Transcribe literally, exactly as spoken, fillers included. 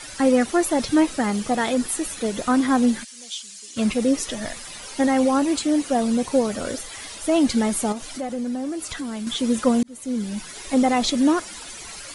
I therefore said to my friend that I insisted on having her permission to be introduced to her. Then I wandered to and fro in the corridors, saying to myself that in a moment's time she was going to see me, and that I should not